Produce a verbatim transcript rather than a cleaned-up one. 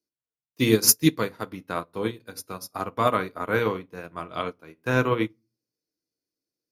Ties tipaj habitatoj estas arbaraj areoj de malaltaj teroj.